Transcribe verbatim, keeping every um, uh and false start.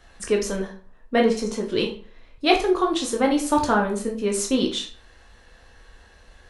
Gibson, meditatively, yet unconscious of any satire in Cynthia's speech.